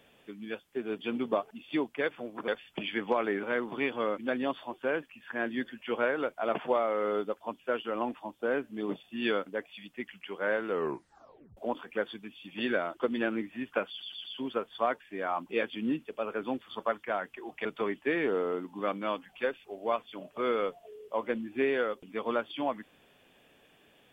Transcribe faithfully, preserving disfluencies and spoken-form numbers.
de l'université de Djendouba. Ici au K E F, on voudrait, puis je vais voir les réouvrir euh, une alliance française qui serait un lieu culturel, à la fois euh, d'apprentissage de la langue française, mais aussi euh, d'activités culturelles, euh, rencontres avec la société civile, euh, comme il en existe à Sousse, à Sfax et à, et à Tunis. Il n'y a pas de raison que ce ne soit pas le cas. Auquel autorité, euh, le gouverneur du K E F, pour voir si on peut euh, organiser euh, des relations avec